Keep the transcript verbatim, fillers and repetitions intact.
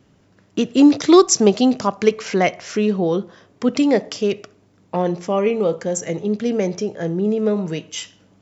It includes making public flat freehold, putting a cap on foreign workers and implementing a minimum wage